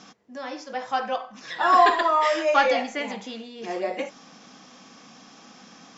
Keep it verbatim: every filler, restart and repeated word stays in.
No, I used to buy hot dog oh, yeah, for twenty cents yeah. with chili. Yeah, yeah,